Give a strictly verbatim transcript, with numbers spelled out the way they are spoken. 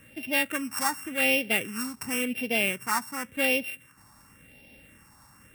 is welcome just the way that you came today. It's also a place